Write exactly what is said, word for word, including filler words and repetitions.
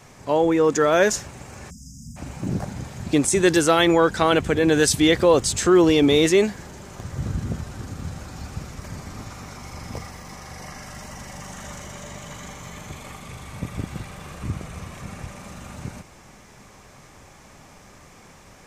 all-wheel drive. You can see the design work Honda put into this vehicle. It's truly amazing.